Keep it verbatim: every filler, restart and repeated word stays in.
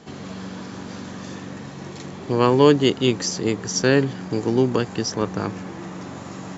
володи икс икс эль глубо кислота